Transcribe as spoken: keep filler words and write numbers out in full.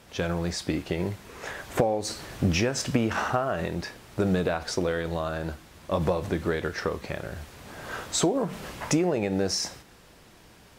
generally speaking, falls just behind the mid-axillary line above the greater trochanter. So we're dealing in this